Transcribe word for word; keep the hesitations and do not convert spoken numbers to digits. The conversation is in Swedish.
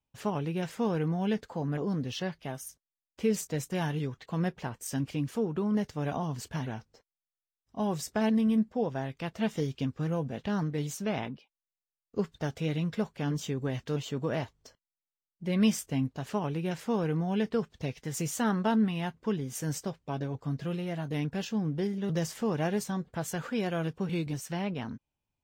Farliga föremålet kommer att undersökas. Tills dess det är gjort kommer platsen kring fordonet vara avspärrat. Avspärrningen påverkar trafiken på Robert Anbys väg. Uppdatering klockan tjugoett och tjugoett. Det misstänkta farliga föremålet upptäcktes i samband med att polisen stoppade och kontrollerade en personbil och dess förare samt passagerare på Hyggesvägen.